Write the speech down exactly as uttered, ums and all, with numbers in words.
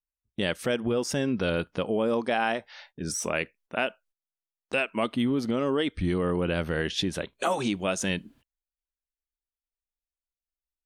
Yeah, Fred Wilson, the the oil guy, is like, that that monkey was going to rape you or whatever. She's like, no, he wasn't.